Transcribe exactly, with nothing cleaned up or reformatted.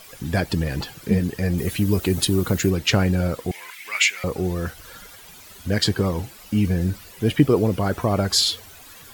that demand. And, and if you look into a country like China or Russia or Mexico, even, there's people that want to buy products